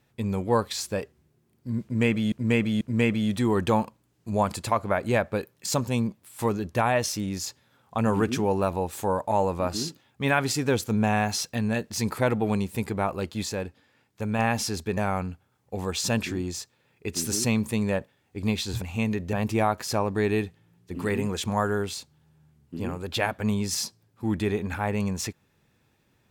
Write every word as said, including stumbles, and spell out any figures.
in the works that maybe maybe maybe you do or don't want to talk about yet, but something for the diocese on a mm-hmm. ritual level for all of us. Mm-hmm. I mean, obviously there's the Mass, and that's incredible when you think about, like you said, the Mass has been down over centuries. It's mm-hmm. the same thing that Ignatius handed to Antioch, celebrated, the great mm-hmm. English martyrs, mm-hmm. you know, the Japanese who did it in hiding in the sixties.